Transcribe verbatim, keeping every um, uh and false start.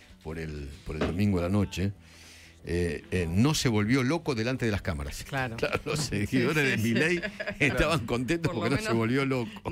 por el, por el domingo de la noche, eh, eh, no se volvió loco delante de las cámaras. Claro, claro, los seguidores sí, sí, de Milei sí. estaban contentos por porque no se volvió loco.